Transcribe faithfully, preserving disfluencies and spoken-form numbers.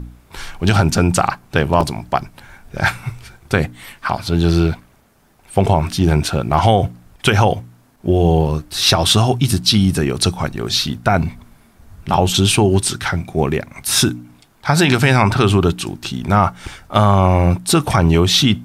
我就很挣扎，对，不知道怎么办，对，对，好，这就是疯狂计程车。然后最后，我小时候一直记忆着有这款游戏，但老实说，我只看过两次。它是一个非常特殊的主题。那呃，这款游戏